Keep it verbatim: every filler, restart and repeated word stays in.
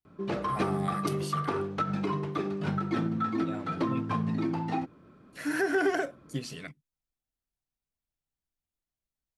ああ、厳しいな。いや、もう無理。厳しいな。